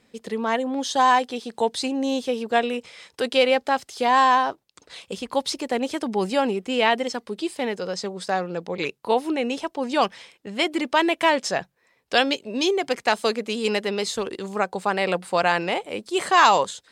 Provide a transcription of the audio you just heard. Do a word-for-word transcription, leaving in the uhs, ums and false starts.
Έχει τριμάρει μουσάκι, έχει κόψει νύχια, έχει βγάλει το κερί από τα αυτιά. Έχει κόψει και τα νύχια των ποδιών, γιατί οι άντρες από εκεί φαίνεται όταν σε γουστάρουν πολύ. Κόβουν νύχια ποδιών. Δεν τρυπάνε κάλτσα. Τώρα μην, μην επεκταθώ και τι γίνεται με τη βουρακοφανέλα που φοράνε. Εκεί χάος.